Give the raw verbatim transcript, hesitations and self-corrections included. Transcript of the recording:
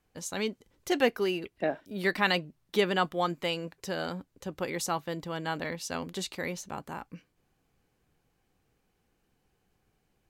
I mean, typically yeah. you're kind of giving up one thing to, to put yourself into another. So I'm just curious about that.